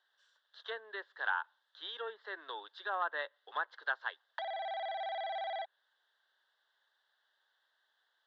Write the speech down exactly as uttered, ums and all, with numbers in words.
危険ですから黄色い線の内側でお待ちください。